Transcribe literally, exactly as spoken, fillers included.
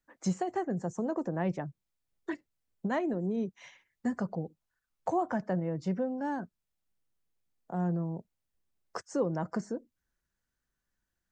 実際多分さ、そんなことないじゃん。ないのに、なんかこう、怖かったのよ。自分が、あの、靴をなくす